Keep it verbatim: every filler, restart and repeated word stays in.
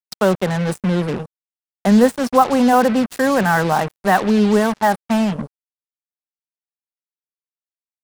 spoken in this movie. And this is what we know to be true in our life, that we will have pain.